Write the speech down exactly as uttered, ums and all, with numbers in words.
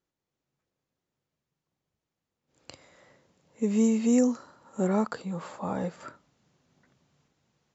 ви вил рак ю файв